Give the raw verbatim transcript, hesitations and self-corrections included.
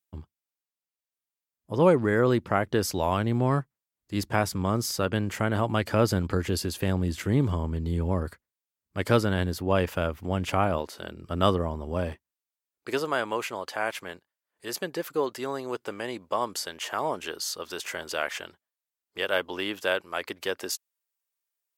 Although I rarely practice law anymore, these past months I've been trying to help my cousin purchase his family's dream home in New York. My cousin and his wife have one child and another on the way. Because of my emotional attachment, it has been difficult dealing with the many bumps and challenges of this transaction. Yet I believe that I could get this